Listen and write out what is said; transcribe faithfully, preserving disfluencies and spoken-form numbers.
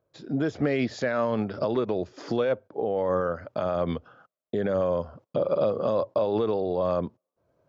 this may sound a little flip or, um, you know, a, a, a little um,